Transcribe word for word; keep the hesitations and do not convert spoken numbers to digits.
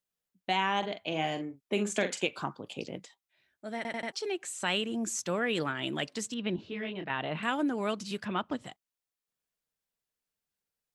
bad and things start to get complicated. Well, that, that's an exciting storyline, like just even hearing about it. How in the world did you come up with it?